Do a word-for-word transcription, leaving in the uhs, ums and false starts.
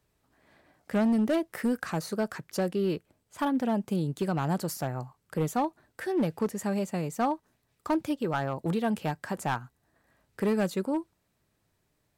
그랬는데 그 가수가 갑자기 사람들한테 인기가 많아졌어요. 그래서 큰 레코드사 회사에서 컨택이 와요. 우리랑 계약하자. 그래가지고